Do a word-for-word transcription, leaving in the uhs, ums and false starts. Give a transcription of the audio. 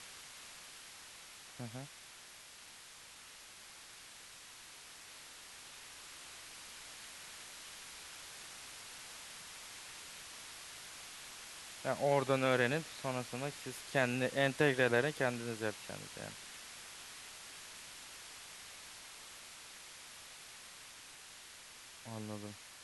Hı hı. Yani oradan öğrenip sonrasında siz kendi entegrelerini kendiniz yapacaksınız yani. Anladım.